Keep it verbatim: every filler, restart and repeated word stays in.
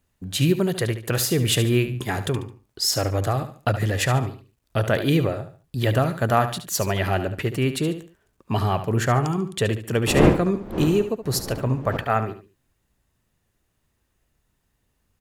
जीवनचरित्रस्य विषये ज्ञातुं सर्वदा अभिलषामि। अत एव यदा कदाचित् समयः लभ्यते चेत् महापुरुषाणां चरित्रविषयकम् एव पुस्तकं पठामि।